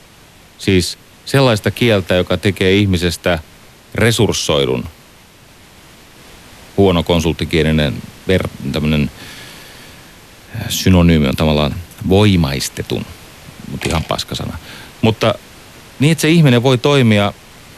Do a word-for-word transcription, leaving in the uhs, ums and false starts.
Siis sellaista kieltä, joka tekee ihmisestä resurssoidun. Huono konsulttikielinen ver, tämmöinen synonyymi on tavallaan voimaistetun, mutta ihan paskasana. Mutta niin, että se ihminen voi toimia